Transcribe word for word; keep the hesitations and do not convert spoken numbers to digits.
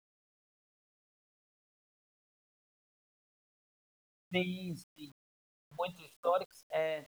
Sim, sim. Muitos históricos. É,